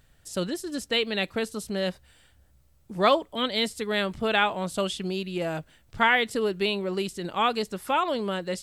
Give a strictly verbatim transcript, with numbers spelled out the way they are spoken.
So this is the statement that Crystal Smith wrote on Instagram, put out on social media prior to it being released in August the following month, that